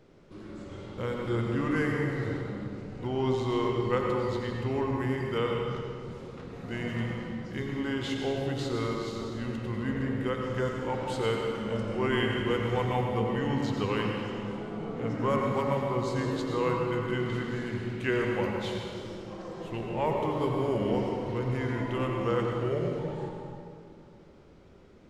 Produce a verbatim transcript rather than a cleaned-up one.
And uh, during those uh, battles, he told me that the English officers used to really get, get upset and worried when one of the mules died. And when one of the Sikhs died, they didn't really care much. So after the war, when he returned back home,